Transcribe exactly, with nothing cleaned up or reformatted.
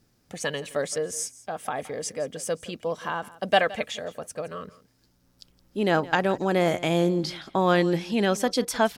percentage versus uh, five years ago, just so people have a better picture of what's going on. You know, I don't want to end on, you know, such a tough